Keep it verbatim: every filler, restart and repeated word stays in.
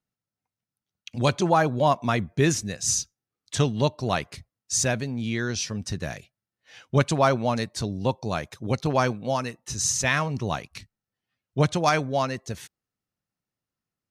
What do I want my business to look like seven years from today? What do I want it to look like? What do I want it to sound like? What do I want it to